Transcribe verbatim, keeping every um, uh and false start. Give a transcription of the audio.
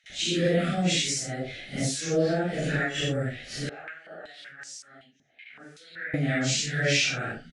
She went home, she said, and strolled out the back door to the path that left her son. On flickering now, she heard a shot.